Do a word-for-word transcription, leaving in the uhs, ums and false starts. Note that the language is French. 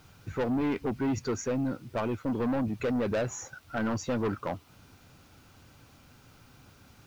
Formé au Pléistocène par l'effondrement du Cañadas, un ancien volcan.